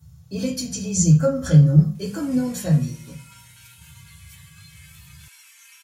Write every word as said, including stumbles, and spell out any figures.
Il est utilisé comme prénom et comme nom de famille.